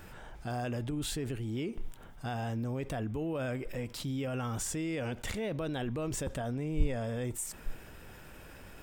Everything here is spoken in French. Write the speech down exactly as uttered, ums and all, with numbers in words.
euh, le douze février. Euh, Noé Talbot euh, euh, qui a lancé un très bon album cette année euh,